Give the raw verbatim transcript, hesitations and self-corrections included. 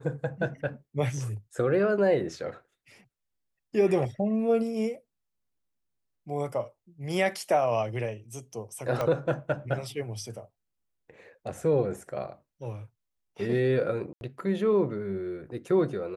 マジで。それはないでしょ。いや、でもほんまに、もうなんか、宮来たわぐらいずっとサッカー何周もしてた。あ、そうですか。はい。ええあの陸上部で競技は